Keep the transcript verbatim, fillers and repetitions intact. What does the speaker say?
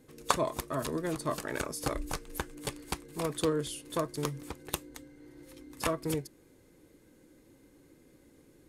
talk. All right, we're gonna talk right now. Let's talk. Come on, Taurus, talk to me. Talk to me.